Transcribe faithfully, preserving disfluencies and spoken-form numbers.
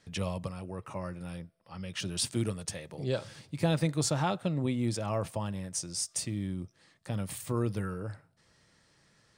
job and I work hard and I, I make sure there's food on the table. Yeah. You kind of think, well, so how can we use our finances to kind of further